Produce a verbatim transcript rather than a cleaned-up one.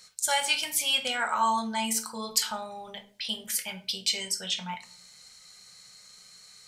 So as you can see, they are all nice cool tone pinks and peaches, which are my